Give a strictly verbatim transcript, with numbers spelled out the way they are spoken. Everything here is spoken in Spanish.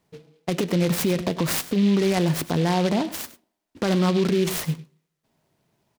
hay que tener cierta costumbre a las palabras para no aburrirse.